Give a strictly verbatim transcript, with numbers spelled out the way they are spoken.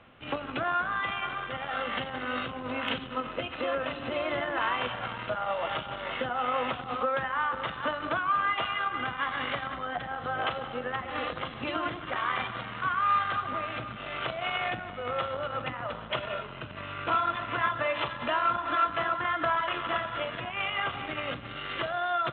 For myself in the movie, put my picture in city lights. So, so grab the mind, mind, and whatever else you like to you decide. Always care about me. On the traffic, don't